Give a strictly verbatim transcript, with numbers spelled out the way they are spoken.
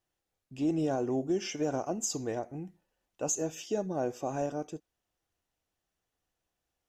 Genealogisch wäre anzumerken, dass er viermal verheiratet